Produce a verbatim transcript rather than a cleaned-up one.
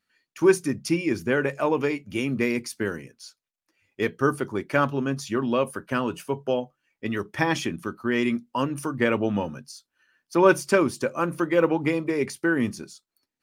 Twisted Tea is there to elevate game day experience. It perfectly complements your love for college football and your passion for creating unforgettable moments. So let's toast to unforgettable game day experiences.